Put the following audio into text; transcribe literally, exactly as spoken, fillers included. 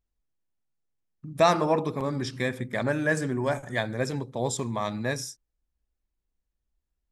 دعم برضه كمان مش كافي، كمان لازم الواحد يعني لازم التواصل مع الناس